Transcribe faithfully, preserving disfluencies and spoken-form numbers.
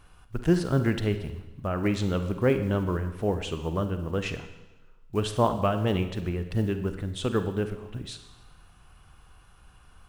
But this undertaking, by reason of the great number and force of the London militia, was thought by many to be attended with considerable difficulties.